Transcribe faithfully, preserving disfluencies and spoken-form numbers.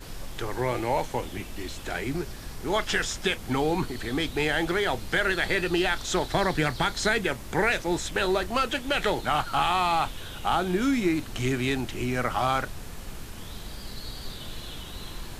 To run off on me this time. Watch your step, gnome. If you make me angry, I'll bury the head of me axe so far up your backside your breath will smell like magic metal. Aha! I knew you'd give in to your heart.